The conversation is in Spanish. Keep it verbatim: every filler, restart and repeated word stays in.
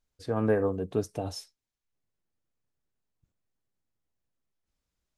de donde tú estás.